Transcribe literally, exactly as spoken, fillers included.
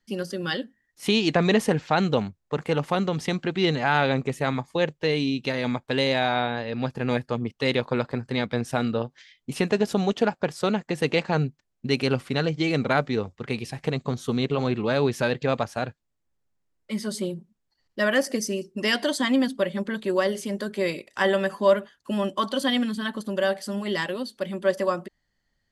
si no estoy mal. Sí, y también es el fandom, porque los fandoms siempre piden, hagan que sea más fuerte y que haya más pelea, eh, muéstrenos estos misterios con los que nos tenía pensando. Y siento que son muchas las personas que se quejan de que los finales lleguen rápido, porque quizás quieren consumirlo muy luego y saber qué va a pasar. Eso sí, la verdad es que sí. De otros animes, por ejemplo, que igual siento que a lo mejor, como otros animes nos han acostumbrado a que son muy largos, por ejemplo, este One Piece.